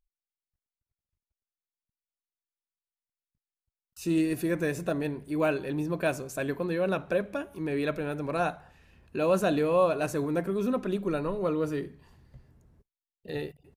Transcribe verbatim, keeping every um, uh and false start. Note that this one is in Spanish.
Sí, fíjate, ese también, igual, el mismo caso. Salió cuando yo iba en la prepa y me vi la primera temporada. Luego salió la segunda, creo que es una película, ¿no? O algo así. Eh,